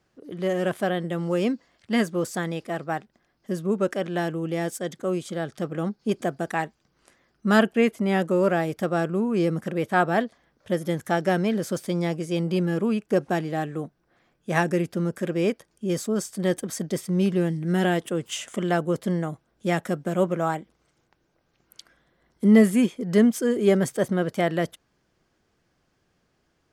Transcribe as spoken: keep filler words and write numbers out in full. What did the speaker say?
ለሬፈረንደም ወይም ለህዝበ ውሳኔ ይቀርባል። ህዝቡ በቀላሉ ሊያጸድቀው ይችላል ተብሎም ይጠበቃል። ማርግሬት ኒያጎራ የተባሉ የምክር ቤት አባል ፕሬዚደንት ካጋሜ ለሶስተኛ ጊዜ እንዲመሩ ይገባል ይላሉ። የሀገሪቱ ምክር ቤት የሶስት ነጥብ ስድስት ሚሊዮን መራጮች ፍላጎትን ነው ያከበረው ብለዋል። እነዚህ ድምፅ የመስጠት መብት ያላቸው